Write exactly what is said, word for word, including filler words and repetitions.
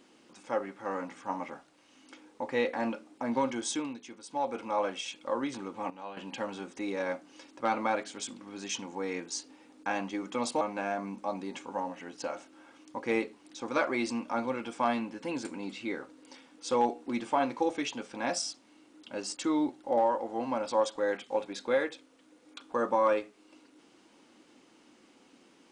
the Fabry power interferometer. Okay, and I'm going to assume that you have a small bit of knowledge, or reasonable amount of knowledge, in terms of the uh, the mathematics for superposition of waves, and you've done a small on, um, on the interferometer itself. Okay, so for that reason I'm going to define the things that we need here. So we define the coefficient of finesse as two r over one minus r squared all to be squared, whereby